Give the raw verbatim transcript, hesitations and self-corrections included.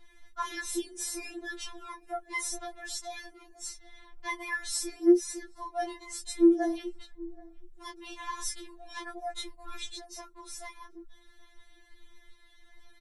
I have seen saying that you have your misunderstandings, and they are saying simple when it is too late. Let me ask you one or two questions, Uncle Sam.